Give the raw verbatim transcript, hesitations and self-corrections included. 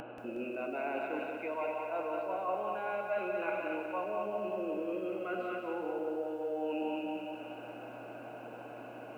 إنما سكرت أبصارنا بل نحن قوم مسحورون